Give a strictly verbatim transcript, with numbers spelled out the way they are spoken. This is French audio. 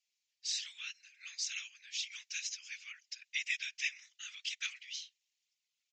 Sloan lance alors une gigantesque révolte, aidé de démons invoqués par lui.